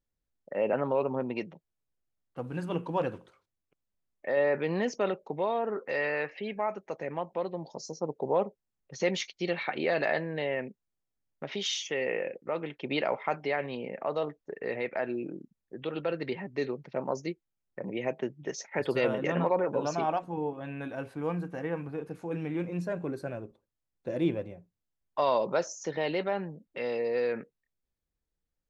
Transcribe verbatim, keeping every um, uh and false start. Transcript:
آه، لان الموضوع ده مهم جدا. طب بالنسبه للكبار يا دكتور؟ آه، بالنسبه للكبار، آه، في بعض التطعيمات برضو مخصصه للكبار، بس هي مش كتير الحقيقه، لان مفيش آه، راجل كبير او حد يعني ادلت هيبقى ال- الدور البرد بيهدده، انت فاهم قصدي؟ يعني بيهدد صحته بس آه، جامد، اللي يعني الموضوع انا بيبقى اللي انا بسيط. اعرفه ان الانفلونزا تقريبا بتقتل فوق المليون انسان كل سنه يا دكتور، تقريبا يعني. اه بس غالبا آه،